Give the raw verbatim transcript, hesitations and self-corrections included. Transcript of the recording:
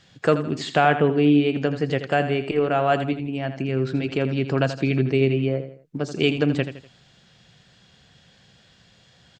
कब स्टार्ट हो गई एकदम से झटका दे के, और आवाज भी नहीं आती है उसमें कि अब ये थोड़ा स्पीड दे रही है, बस एकदम झट